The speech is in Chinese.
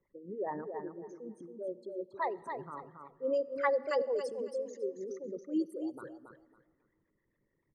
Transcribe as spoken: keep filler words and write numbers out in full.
人员或者是初级的这个会计哈，因为它的背后其实就是无数的规则嘛。